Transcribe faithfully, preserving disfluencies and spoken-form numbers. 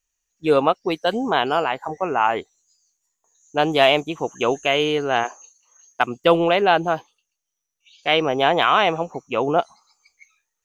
vừa mất uy tín mà nó lại không có lời. Nên giờ em chỉ phục vụ cây là tầm trung lấy lên thôi. Cây mà nhỏ nhỏ em không phục vụ nữa.